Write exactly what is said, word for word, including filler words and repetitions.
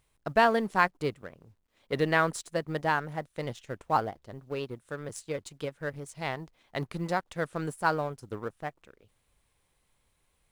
A bell, in fact, did ring. It announced that Madame had finished her toilette, and waited for Monsieur to give her his hand and conduct her from the salon to the refectory.